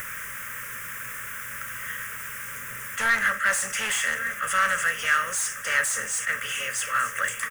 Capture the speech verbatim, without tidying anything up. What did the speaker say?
During her presentation, Ivanova yells, dances, and behaves wildly.